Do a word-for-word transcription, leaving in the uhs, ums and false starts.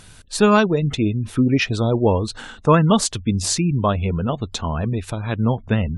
So I went in, foolish as I was, though I must have been seen by him another time if I had not then.